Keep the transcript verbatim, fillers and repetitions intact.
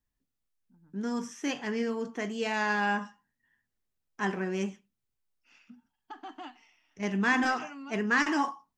Ujú. No sé, a mí me gustaría al revés. Tener Hermano, hermano. hermano